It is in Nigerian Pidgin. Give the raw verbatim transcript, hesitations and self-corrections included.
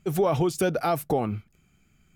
Cote d'Ivoire hosted AFCON.